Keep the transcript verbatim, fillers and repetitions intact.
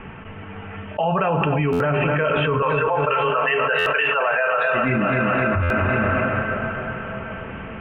Obra autobiogràfica sobre el seu empresonament després de la Guerra Civil.